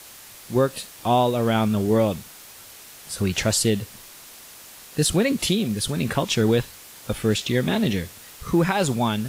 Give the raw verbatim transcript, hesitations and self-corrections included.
works all around the world. So he trusted this winning team, this winning culture with a first-year manager who has won